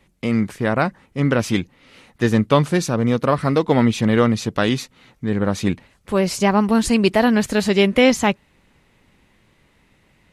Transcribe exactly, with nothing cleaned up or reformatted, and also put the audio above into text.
en Ceará, en Brasil. Desde entonces ha venido trabajando como misionero en ese país del Brasil. Pues ya vamos a invitar a nuestros oyentes a